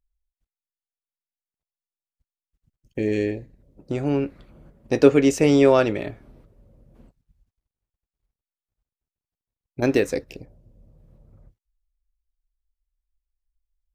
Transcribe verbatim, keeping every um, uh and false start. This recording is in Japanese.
えー、日本、ネトフリ専用アニメ。なんてやつやっけ？